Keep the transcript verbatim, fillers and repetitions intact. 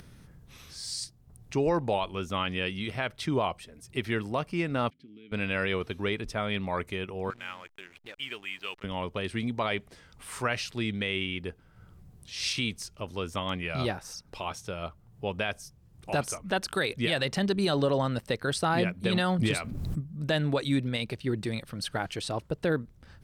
store-bought lasagna, you have two options. If you're lucky enough to live in an area with a great Italian market, or now like there's yep. Italy's opening all over the place, where you can buy freshly made sheets of lasagna yes. pasta. Well, that's awesome. That's that's great. Yeah. yeah, they tend to be a little on the thicker side, yeah, they, you know, just yeah. than what you'd make if you were doing it from scratch yourself. But they're